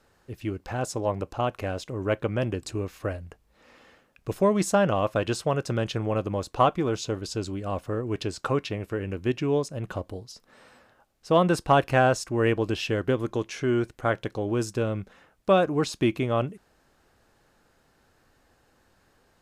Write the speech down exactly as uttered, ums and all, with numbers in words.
if you would pass along the podcast or recommend it to a friend. Before we sign off, I just wanted to mention one of the most popular services we offer, which is coaching for individuals and couples. So on this podcast, we're able to share biblical truth, practical wisdom, but we're speaking on